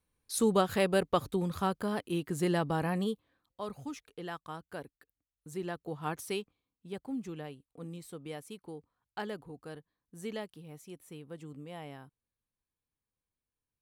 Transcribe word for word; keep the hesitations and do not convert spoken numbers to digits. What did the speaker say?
صوبہ خیبر پختونخوا کا ایک ضلع بارانی اور خشک علاقہ کرک ضلع کوہاٹ سے یکم جولائی انیس سو بیاسی کو الگ ہو کر ضلع کی حیثیت سے وجود میں آیا ۔